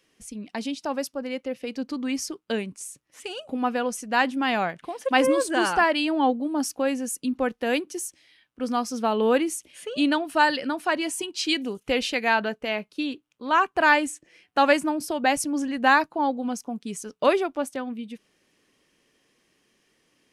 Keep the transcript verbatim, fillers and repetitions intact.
Assim, a gente talvez poderia ter feito tudo isso antes. Sim. Com uma velocidade maior. Com certeza. Mas nos custariam algumas coisas importantes para os nossos valores. Sim. E não, vale, não faria sentido ter chegado até aqui lá atrás. Talvez não soubéssemos lidar com algumas conquistas. Hoje eu postei um vídeo